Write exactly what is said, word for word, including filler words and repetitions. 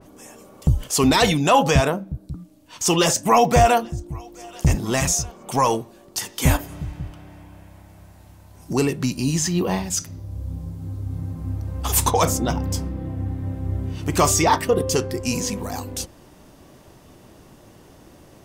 So now you know better. So let's grow better and let's grow together. Will it be easy, you ask? Of course not. Because see, I could have took the easy route.